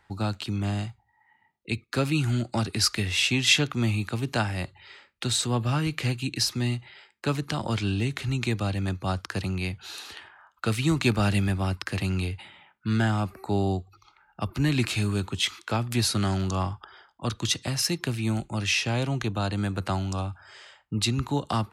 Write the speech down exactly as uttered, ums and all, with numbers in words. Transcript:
ہوگا کہ میں ایک کوی ہوں اور اس کے شیرشک میں ہی کویتا ہے تو سوابھاوک ہے کہ اس میں کویتا اور لیکھنی کے بارے میں بات کریں گے، کویوں کے بارے میں بات کریں گے۔ میں آپ کو اپنے لکھے ہوئے کچھ کاویہ سناؤں گا اور کچھ ایسے کویوں اور شاعروں کے بارے میں بتاؤں گا جن کو آپ